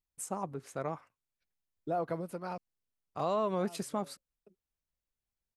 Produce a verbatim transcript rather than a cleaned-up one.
صعب بصراحة. لا وكمان سامعها اه، ما بتش اسمها بص...